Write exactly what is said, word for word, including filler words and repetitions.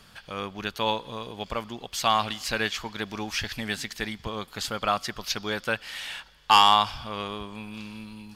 Bude to opravdu obsáhlý cédéčko, kde budou všechny věci, které ke své práci potřebujete. A